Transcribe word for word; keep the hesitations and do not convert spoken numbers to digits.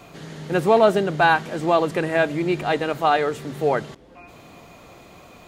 And as well as in the back as well, it's going to have unique identifiers from Ford.